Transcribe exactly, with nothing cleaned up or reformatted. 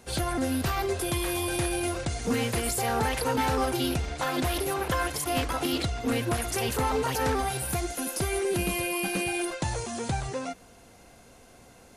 Surely and do. With this electro melody, I make your heart skip a beat. With left take from my toys sent it to you.